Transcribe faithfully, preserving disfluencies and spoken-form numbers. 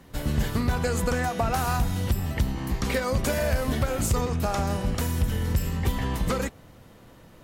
Una destrea che ho tempo il soltanto